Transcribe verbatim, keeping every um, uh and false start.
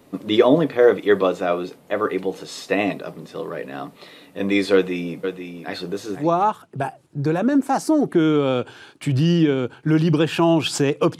The only pair of earbuds I was ever able to stand up until right now. And these are the, are the actually this is voir bah, de la même façon que euh, tu dis euh, le libre-échange c'est optimal.